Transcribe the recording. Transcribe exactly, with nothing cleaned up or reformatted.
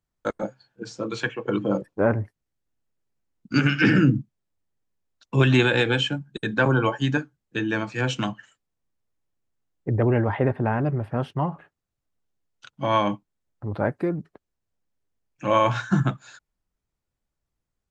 السؤال ده شكله حلو فعلا. اسألني. قول لي بقى يا باشا، الدولة الوحيدة اللي ما فيهاش نهر. الدولة الوحيدة في العالم ما فيهاش نهر؟ اه. أنت متأكد؟ اه.